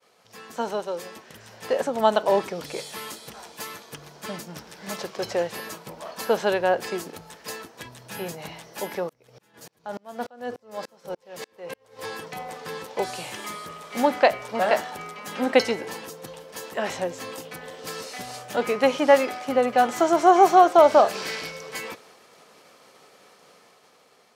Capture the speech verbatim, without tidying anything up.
そうそうそうでそこ真ん中 オーケーオーケー、うんうん、もうちょっと違うそうそれがチーズいいね オーケーオーケー あの真ん中のやつもそうそう散らして オーケー もう一回もう一回もう一回チーズよしよし オーケー で左左側のそうそうそうそうそうそう